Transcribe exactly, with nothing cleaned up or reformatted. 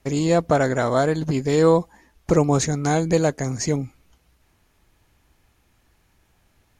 usaría para grabar el vídeo promocional de la canción.